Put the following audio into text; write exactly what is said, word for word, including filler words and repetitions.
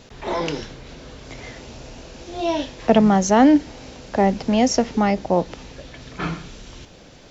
рамазан кайтмесов майкоп